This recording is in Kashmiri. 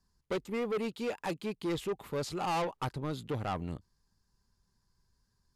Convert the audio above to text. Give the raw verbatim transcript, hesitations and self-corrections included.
پٔتمہِ ؤرۍ یہِ کہِ اَکہِ کیسُک فٲصلہٕ آو اتھ منٛز دۄہراونہٕ۔